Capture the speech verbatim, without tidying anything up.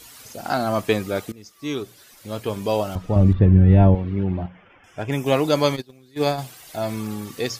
sana mapenzi, lakini still ni watu ambao wanakuwa wanarudisha mioyo yao nyuma. Lakini kuna lugha ambayo imezungumziwa um S